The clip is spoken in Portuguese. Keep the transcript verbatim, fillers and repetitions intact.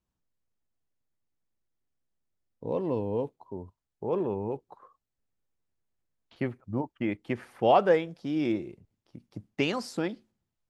Ô, louco. Ô, louco. Que, du- que, que foda, hein? Que, que, que tenso, hein?